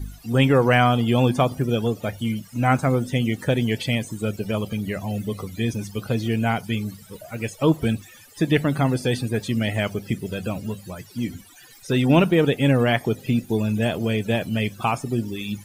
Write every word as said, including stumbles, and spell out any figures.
linger around and you only talk to people that look like you, nine times out of ten, you're cutting your chances of developing your own book of business because you're not being, I guess, open to different conversations that you may have with people that don't look like you. So you want to be able to interact with people in that way that may possibly lead